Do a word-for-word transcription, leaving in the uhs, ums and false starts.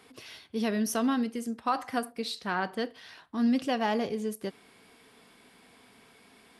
Ich habe im Sommer mit diesem Podcast gestartet und mittlerweile ist es der